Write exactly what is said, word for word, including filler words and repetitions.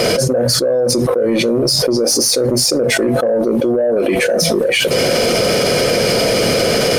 as Maxwell's equations possess a certain symmetry called a duality transformation.